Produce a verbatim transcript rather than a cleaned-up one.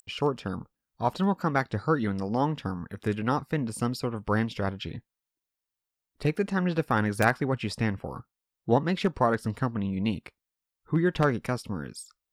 short term, often will come back to hurt you in the long term if they do not fit into some sort of brand strategy. Take the time to define exactly what you stand for. What makes your products and company unique? Who your target customer is?